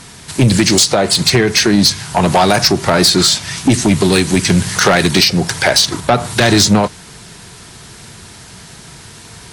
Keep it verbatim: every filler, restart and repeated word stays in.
individual states and territories on a bilateral basis if we believe we can create additional capacity. But that is not